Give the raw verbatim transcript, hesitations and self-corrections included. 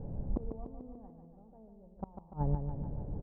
รู้ว่ามันเหนื่อยต้องใจเย็นๆก่อน